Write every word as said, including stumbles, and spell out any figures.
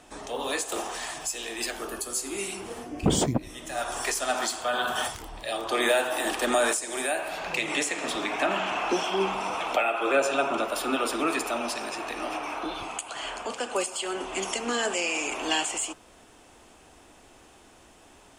Todo esto se le dice a Protección Civil, que, sí. evita, que son la principal autoridad en el tema de seguridad, que empiece con su dictamen uh-huh. para poder hacer la contratación de los seguros, y estamos en ese tenor. Uh-huh. Otra cuestión, el tema de la asesinato.